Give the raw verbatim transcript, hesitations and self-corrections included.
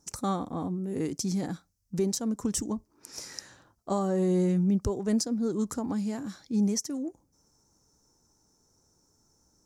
om øh, de her vensomme kulturer. Og øh, min bog Vensomhed udkommer her i næste uge.